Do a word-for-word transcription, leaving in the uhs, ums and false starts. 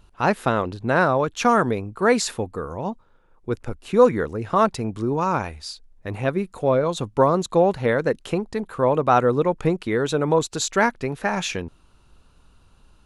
I found now a charming, graceful girl with peculiarly haunting blue eyes and heavy coils of bronze gold hair that kinked and curled about her little pink ears in a most distracting fashion.